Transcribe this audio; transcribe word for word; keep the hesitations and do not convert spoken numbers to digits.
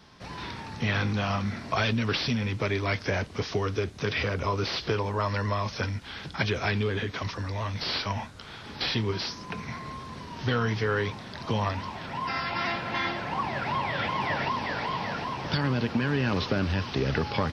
And um, I had never seen anybody like that before that, that had all this spittle around their mouth, and I, just, I knew it had come from her lungs. So she was very, very gone. Paramedic Mary Alice Van Hefty and her partner